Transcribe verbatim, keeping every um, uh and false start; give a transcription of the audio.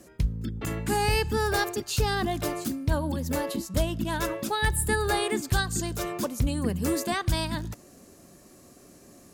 People love to chatter, get to know as much as they can. What's the latest gossip? What is new and who's that man?